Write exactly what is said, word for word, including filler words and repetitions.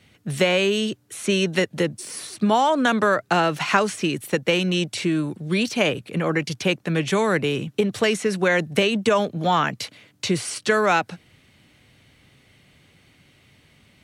they see that the small number of House seats that they need to retake in order to take the majority in places where they don't want to stir up